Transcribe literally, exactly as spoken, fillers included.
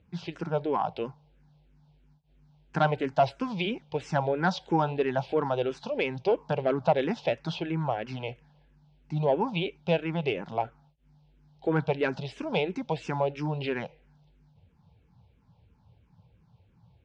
il filtro graduato. Tramite il tasto V possiamo nascondere la forma dello strumento per valutare l'effetto sull'immagine. Di nuovo V per rivederla. Come per gli altri strumenti possiamo aggiungere